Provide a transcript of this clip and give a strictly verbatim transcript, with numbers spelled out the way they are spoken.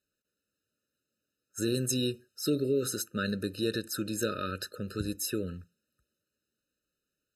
Sehen Sie, so groß ist meine Begierde zu dieser Art Komposition.